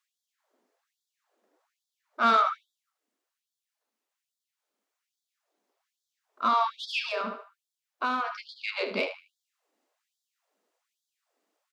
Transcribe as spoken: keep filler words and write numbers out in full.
嗯，哦，也有，啊，对对对对对，